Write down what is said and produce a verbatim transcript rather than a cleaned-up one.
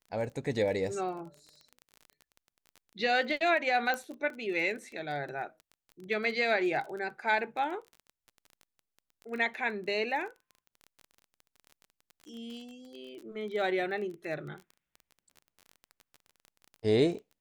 A ver, ¿tú qué llevarías? No. Yo llevaría más supervivencia, la verdad. Yo me llevaría una carpa, una candela y me llevaría una linterna. ¿Eh?